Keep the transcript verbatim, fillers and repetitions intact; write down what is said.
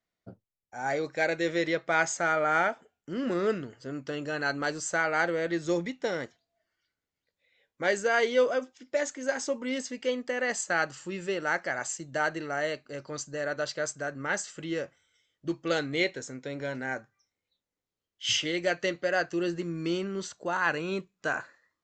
Aí o cara deveria passar lá um ano, se eu não estou enganado, mas o salário era exorbitante. Mas aí eu, eu fui pesquisar sobre isso, fiquei interessado. Fui ver lá, cara, a cidade lá é, é considerada, acho que é a cidade mais fria do planeta, se eu não estou enganado. Chega a temperaturas de menos quarenta.